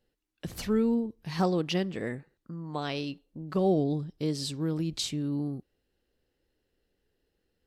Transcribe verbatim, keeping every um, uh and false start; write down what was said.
through Hello Gender, my goal is really to